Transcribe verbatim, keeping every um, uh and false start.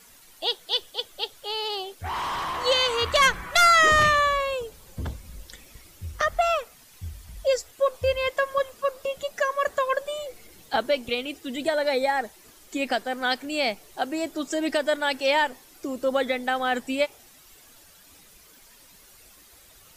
ये है क्या? नहीं! अबे इस पुट्टी ने तो मुझ पुट्टी की कमर तोड़ दी। अबे ग्रैनी तुझे क्या लगा यार कि ये खतरनाक नहीं है? अबे ये तुझसे भी खतरनाक है यार, तू तो बस डंडा मारती है।